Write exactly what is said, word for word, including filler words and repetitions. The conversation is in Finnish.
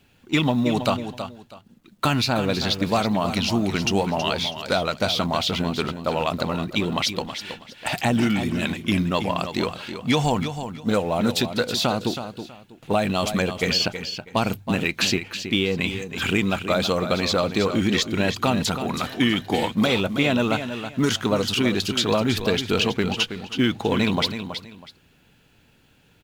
Ilman muuta kansainvälisesti varmaankin suurin suomalais täällä tässä maassa syntynyt tavallaan tämmöinen ilmasto, älyllinen innovaatio, johon me ollaan nyt sitten saatu lainausmerkeissä partneriksi pieni rinnakkaisorganisaatio Yhdistyneet kansakunnat, Y K. Meillä pienellä myrskyvaroitusyhdistyksellä on yhteistyösopimus Y K:n ilmasto.